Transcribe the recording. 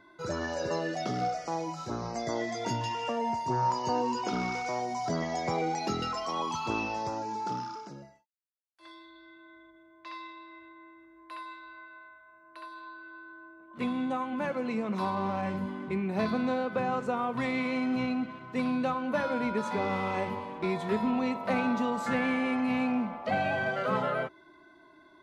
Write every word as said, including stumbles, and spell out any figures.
Ding dong merrily on high, in heaven the bells are ringing. Ding dong verily the sky is riven with angels singing. Ding dong.